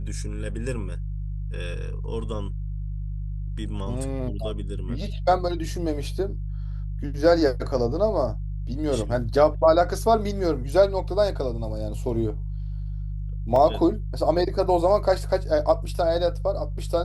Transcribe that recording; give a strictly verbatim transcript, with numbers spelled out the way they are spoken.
düşünülebilir mi? Ee, oradan bir mantık Hmm, kurulabilir mi? hiç ben böyle düşünmemiştim. Güzel yakaladın ama bilmiyorum. Şimdi Hani cevapla alakası var mı bilmiyorum. Güzel bir noktadan yakaladın ama yani soruyu. evet, Makul. Mesela Amerika'da o zaman kaç kaç e, altmış tane eyalet var. altmış tane